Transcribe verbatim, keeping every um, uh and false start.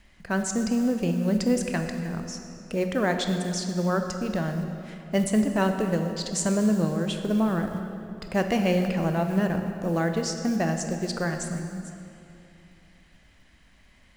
Constantine Levine went to his counting house, gave directions as to the work to be done, and sent about the village to summon the mowers for the morrow, to cut the hay in Kalinov meadow, the largest and best of his grasslands.